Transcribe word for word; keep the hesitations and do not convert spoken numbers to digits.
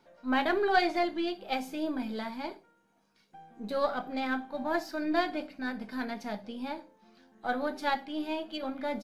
madam लोइजल भी एक ऐसी ही महिला है जो अपने आप को बहुत सुंदर दिखना दिखाना चाहती है और वो चाहती हैं कि उनका